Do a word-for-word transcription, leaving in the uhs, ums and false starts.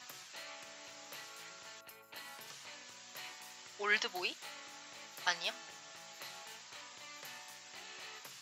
올드보이? 아니야?